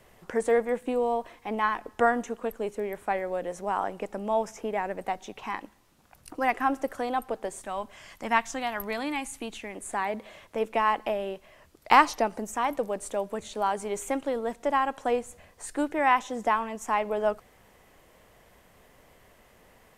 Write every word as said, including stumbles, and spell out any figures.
preserve your fuel and not burn too quickly through your firewood as well, and get the most heat out of it that you can. When it comes to cleanup with the stove, they've actually got a really nice feature inside. They've got a ash dump inside the wood stove, which allows you to simply lift it out of place, scoop your ashes down inside where they'll